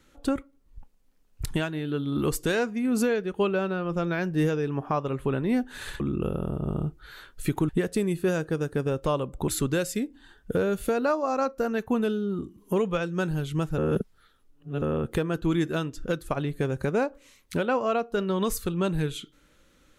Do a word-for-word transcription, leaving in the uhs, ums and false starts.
يعني للأستاذ يزيد يقول أنا مثلا عندي هذه المحاضرة الفلانية في كل يأتيني فيها كذا كذا طالب كورس سداسي، فلو أردت أن يكون ربع المنهج مثلا كما تريد أنت ادفع لي كذا كذا، لو أردت أنه نصف المنهج